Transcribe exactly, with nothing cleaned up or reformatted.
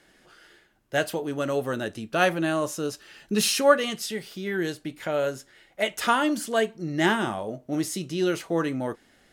That's what we went over in that deep dive analysis. And the short answer here is because at times like now, when we see dealers hoarding more,